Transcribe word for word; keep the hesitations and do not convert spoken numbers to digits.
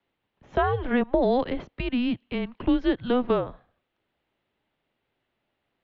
San Remo è Spirit and Closet Lover.